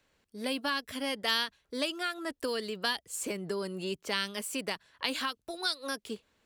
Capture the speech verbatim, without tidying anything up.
ꯂꯩꯕꯥꯛ ꯈꯔꯗ ꯂꯩꯉꯥꯛꯅ ꯇꯣꯜꯂꯤꯕ ꯁꯦꯟꯗꯣꯟꯒꯤ ꯆꯥꯡ ꯑꯁꯤꯗ ꯑꯩꯍꯥꯛ ꯄꯨꯝꯉꯛ ꯉꯛꯈꯤ ꯫